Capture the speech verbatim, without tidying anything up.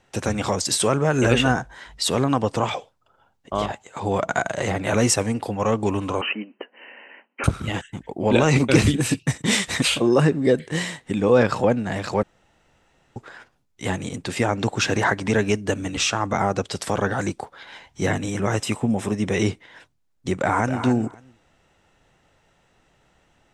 حتة تانية خالص. السؤال بقى يا اللي باشا. انا السؤال اللي انا بطرحه، اه. يعني هو يعني أليس منكم رجل رشيد؟ يعني لا والله بجد. مفيش. والله بجد. اللي هو يا اخوانا يا اخوانا، يعني انتوا في عندكم شريحة كبيرة جدا من الشعب قاعدة بتتفرج عليكم. يعني الواحد فيكم المفروض يبقى ايه؟ يبقى عنده